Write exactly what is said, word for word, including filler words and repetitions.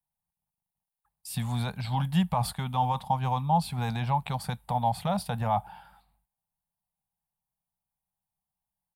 Si vous, je vous le dis parce que dans votre environnement, si vous avez des gens qui ont cette tendance-là, c'est-à-dire à